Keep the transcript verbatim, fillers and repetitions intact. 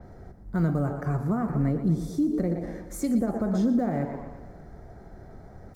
Она была коварной и хитрой, всегда поджидая,